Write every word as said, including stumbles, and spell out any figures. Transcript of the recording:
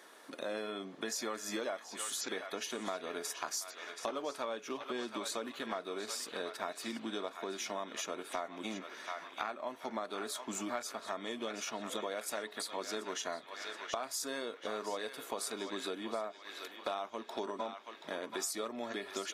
بسیار زیاد در خصوص بهداشت مدارس هست. حالا با توجه به دو سالی که مدارس تعطیل بوده و خود شما هم اشاره فرمودین، الان خب مدارس حضور هست و همه دانش آموزان باید سر کلاس حاضر باشن. بحث رعایت فاصله گذاری و به هر حال کرونا بسیار مهم. بهداشت